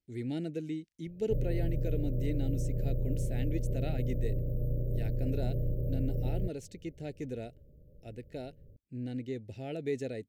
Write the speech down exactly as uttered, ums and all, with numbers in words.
ವಿಮಾನದಲ್ಲಿ ಇಬ್ಬರು ಪ್ರಯಾಣಿಕರ ಮಧ್ಯೆ ನಾನು ಸಿಕ್ಕಾಕೊಂಡ್ ಸ್ಯಾಂಡ್ವಿಚ್ ಥರ ಆಗಿದ್ದೆ ಯಾಕಂದ್ರ ನನ್ನ ಆರ್ಮರೆಸ್ಟ್ ಕಿತ್ಹಾಕಿದ್ರ ಅದಕ್ಕ ನನ್ಗೆ ಭಾಳ ಬೇಜಾರಾಯ್ತು.